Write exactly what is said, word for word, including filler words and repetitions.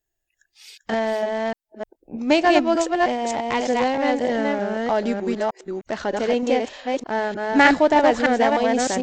میگا باکس از نظر من عالی بود به خاطر اینکه من خودم از این آدمایی نیستم